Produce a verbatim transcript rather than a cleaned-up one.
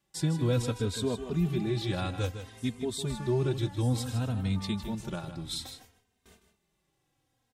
sendo essa pessoa privilegiada e possuidora de dons raramente encontrados.